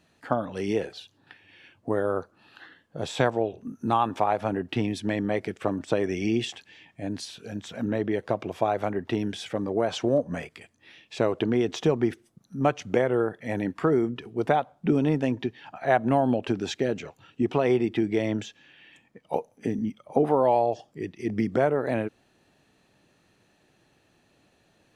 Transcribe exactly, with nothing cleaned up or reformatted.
currently is, where uh, several non five hundred teams may make it from, say, the East, and, and, and maybe a couple of five hundred teams from the West won't make it. So to me, it'd still be much better and improved without doing anything to, abnormal to the schedule. You play eighty-two games. Overall, it, it'd be better, and it